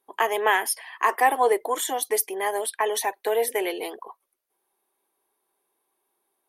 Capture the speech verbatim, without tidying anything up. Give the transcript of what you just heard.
además, a cargo de cursos destinados a los actores del elenco.